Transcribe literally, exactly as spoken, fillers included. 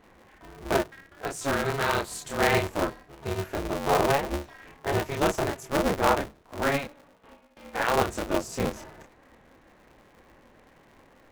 but a certain amount of strength or beef in the low end. And if you listen, it's really got a great balance of those two.